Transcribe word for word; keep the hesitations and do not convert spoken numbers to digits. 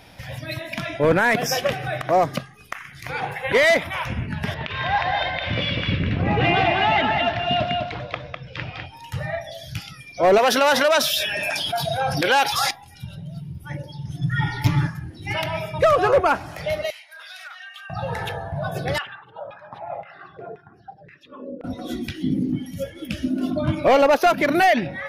Oh, nice. Oh. Okay. Oh, labas, labas, labas. Relax. Go, go ba? Oh, labas oh, Kirnel.